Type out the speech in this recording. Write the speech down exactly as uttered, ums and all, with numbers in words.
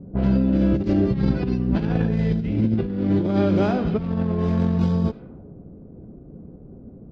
Allez, dis, voir avant.